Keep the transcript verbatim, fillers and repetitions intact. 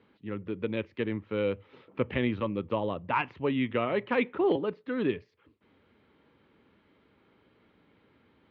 you know, the, the Nets get him for, for pennies on the dollar. That's where you go, okay, cool, let's do this.